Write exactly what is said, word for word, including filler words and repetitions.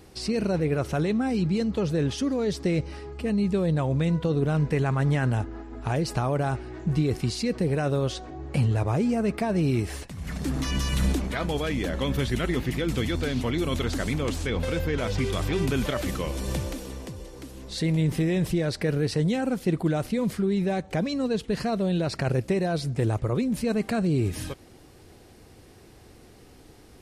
Sierra de Grazalema y vientos del suroeste que han ido en aumento durante la mañana. A esta hora, diecisiete grados en la Bahía de Cádiz. Camo Bahía, concesionario oficial Toyota en Polígono Tres Caminos, te ofrece la situación del tráfico. Sin incidencias que reseñar, circulación fluida, camino despejado en las carreteras de la provincia de Cádiz.